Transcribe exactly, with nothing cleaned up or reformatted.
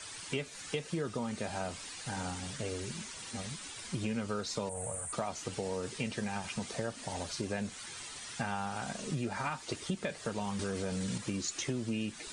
if if you're going to have uh, a you know, universal or across the board international tariff policy, then uh, you have to keep it for longer than these two week